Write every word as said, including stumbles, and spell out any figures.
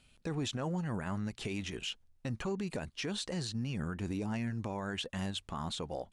There was no one around the cages, and Toby got just as near to the iron bars as possible.